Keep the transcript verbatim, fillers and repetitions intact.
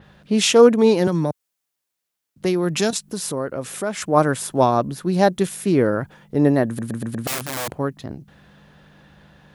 He showed me in a moment. They were just the sort of freshwater swabs we had to fear in an adv- important